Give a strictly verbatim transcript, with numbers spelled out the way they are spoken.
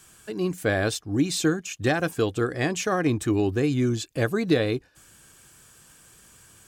lightning-fast research, data filter, and charting tool they use every day